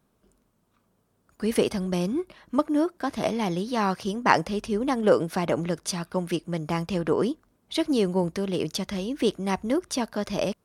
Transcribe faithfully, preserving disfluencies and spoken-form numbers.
Quý vị thân mến, mất nước có thể là lý do khiến bạn thấy thiếu năng lượng và động lực cho công việc mình đang theo đuổi. Rất nhiều nguồn tư liệu cho thấy việc nạp nước cho cơ thể